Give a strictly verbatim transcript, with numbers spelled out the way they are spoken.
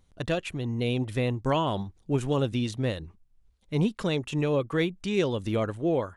A Dutchman named Van Braam was one of these men, and he claimed to know a great deal of the art of war.